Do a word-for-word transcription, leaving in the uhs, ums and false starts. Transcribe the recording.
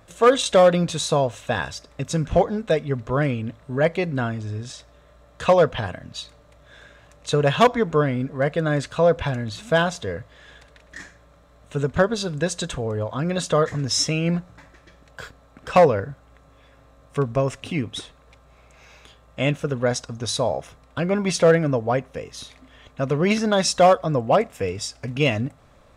First, starting to solve fast, it's important that your brain recognizes color patterns. So to help your brain recognize color patterns faster, for the purpose of this tutorial, I'm going to start on the same color for both cubes and for the rest of the solve. I'm going to be starting on the white face. Now the reason I start on the white face, again,